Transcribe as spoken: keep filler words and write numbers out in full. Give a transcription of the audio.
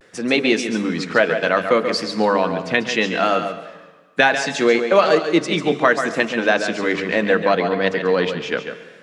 and maybe it's in the movie's credit, that our focus is more on the tension of that situation. Well, it's equal parts the tension of that situation and their budding romantic relationship.